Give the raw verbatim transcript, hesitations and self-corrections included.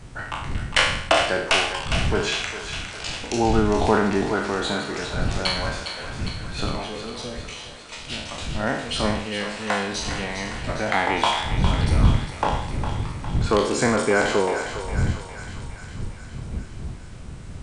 Deadpool, which we'll be recording gameplay for as soon as we get that. But anyways, so yeah. All right. So here, here is the game. Okay. So it's the same as the actual.